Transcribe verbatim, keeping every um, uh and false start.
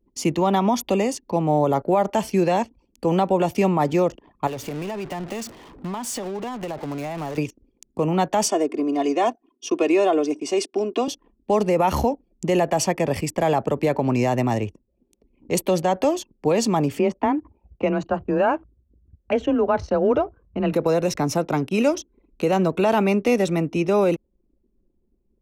sitúan a Móstoles como la cuarta ciudad con una población mayor a los cien mil habitantes más segura de la Comunidad de Madrid, con una tasa de criminalidad superior a los dieciséis puntos por debajo de la tasa que registra la propia Comunidad de Madrid. Estos datos, pues, manifiestan que nuestra ciudad es un lugar seguro en el que poder descansar tranquilos, quedando claramente desmentido el